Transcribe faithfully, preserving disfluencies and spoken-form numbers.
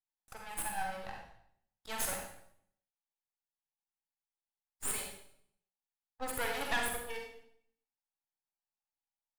Comienzan a bailar. ¿Quién fue? Sí. Justo ahí hace que